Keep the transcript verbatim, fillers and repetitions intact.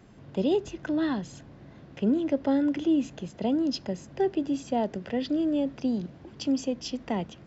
Третий класс. Книга по-английски, страничка сто пятьдесят, упражнение три. Учимся читать.